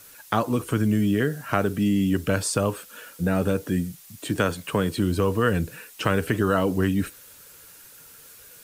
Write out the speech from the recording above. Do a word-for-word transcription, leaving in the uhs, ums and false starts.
outlook for the new year, how to be your best self now that the two thousand twenty-two is over, and trying to figure out where you